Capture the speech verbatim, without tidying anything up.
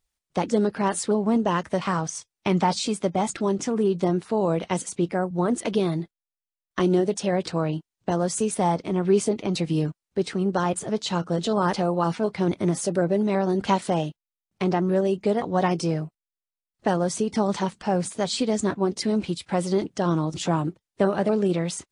that Democrats will win back the House, and that she's the best one to lead them forward as Speaker once again. "I know the territory," Pelosi said in a recent interview, between bites of a chocolate gelato waffle cone in a suburban Maryland cafe. "And I'm really good at what I do." Pelosi told HuffPost that she does not want to impeach President Donald Trump, though other leaders,